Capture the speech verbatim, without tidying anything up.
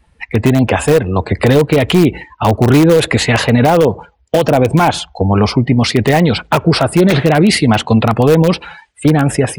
que tienen que hacer. Lo que creo que aquí ha ocurrido es que se ha generado otra vez más, como en los últimos siete años, acusaciones gravísimas contra Podemos, financiación